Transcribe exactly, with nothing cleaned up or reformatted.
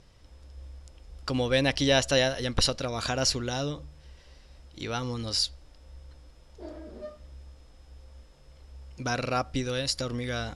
Como ven, aquí ya está, ya, ya empezó a trabajar a su lado. Y vámonos. Va rápido, eh, esta hormiga